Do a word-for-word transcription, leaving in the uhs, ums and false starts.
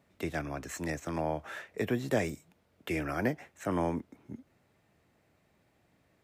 ていたのはですね、その江戸時代っていうのはね、その